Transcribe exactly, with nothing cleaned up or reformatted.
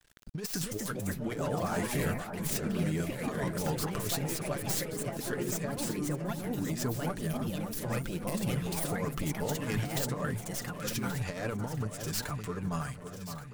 Missus Warden will live here consider me a very vulgar person. The reason what any four people in the story should have had a moment's discomfort of mind.